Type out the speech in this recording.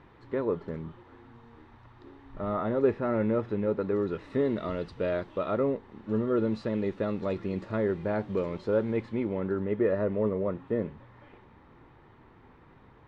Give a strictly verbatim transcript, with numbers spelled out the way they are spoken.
skeleton. Uh, I know they found enough to note that there was a fin on its back, but I don't remember them saying they found like the entire backbone, so that makes me wonder maybe it had more than one fin.